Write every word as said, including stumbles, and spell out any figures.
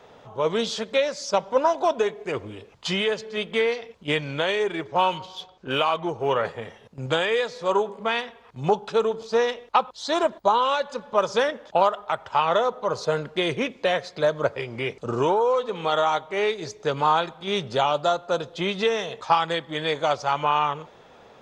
भविष्य के सपनों को देखते हुए जीएसटी के ये नए रिफॉर्म्स लागू हो रहे हैं। नए स्वरूप में मुख्य रूप से अब सिर्फ पाँच परसेंट और अठारह परसेंट के ही टैक्स स्लैब रहेंगे। रोजमर्रा के इस्तेमाल की ज्यादातर चीजें, खाने पीने का सामान,